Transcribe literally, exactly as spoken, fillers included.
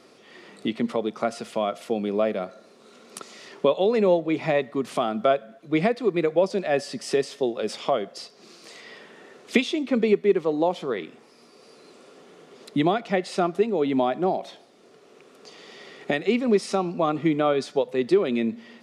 You can probably classify it for me later. Well, all in all, we had good fun, but we had to admit it wasn't as successful as hoped. Fishing can be a bit of a lottery. You might catch something or you might not. And even with someone who knows what they're doing and